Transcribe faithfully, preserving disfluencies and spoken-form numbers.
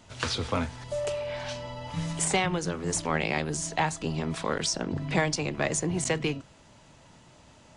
That's so funny. Sam was over this morning. I was asking him for some parenting advice, and he said the